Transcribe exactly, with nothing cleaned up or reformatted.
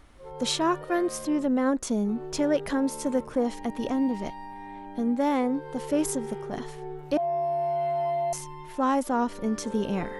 The shock runs through the mountain till it comes to the cliff at the end of it, and then the face of the cliff. It flies off into the air.